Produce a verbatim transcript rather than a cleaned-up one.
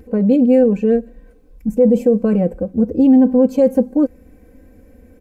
побеги уже следующего порядка. Вот именно получается по